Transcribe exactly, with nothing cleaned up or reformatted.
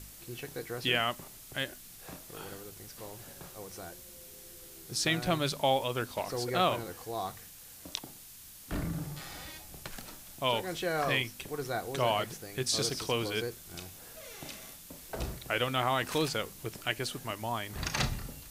Can you check that dresser? Yeah. I, or whatever the thing's called. Oh, what's that? The same uh, time as all other clocks. So we got oh. another clock. Oh, thank what is that? What God. That thing? It's oh, just a close, close it. it? No. I don't know how I close that. With I guess with my mind.